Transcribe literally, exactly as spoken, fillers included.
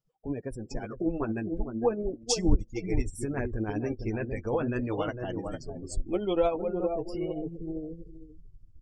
kuma ya kasance al'umman nan duk wani ciwo da ke gare su suna tunanin kenan daga wannan ne waraka ne zai zo musu. Mun lura wani lokaci